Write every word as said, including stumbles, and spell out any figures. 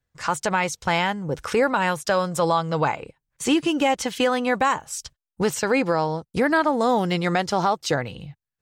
Customized plan with clear milestones along the way, so you can get to feeling your best. With Cerebral, you're not alone in your mental health journey.